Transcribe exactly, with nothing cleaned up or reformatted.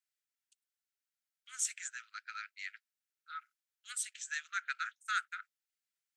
on sekiz level'a kadar diyelim. on sekiz level'a kadar zaten